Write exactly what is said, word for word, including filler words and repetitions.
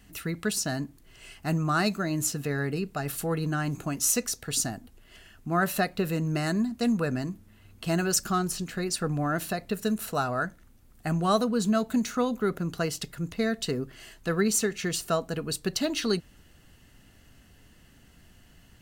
three percent, and migraine severity by forty-nine point six percent. More effective in men than women, cannabis concentrates were more effective than flower, and while there was no control group in place to compare to, the researchers felt that it was potentially